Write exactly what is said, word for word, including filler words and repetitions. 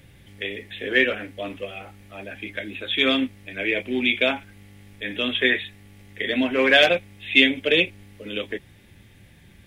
eh, severos en cuanto a, a la fiscalización en la vía pública. Entonces queremos lograr siempre con el objetivo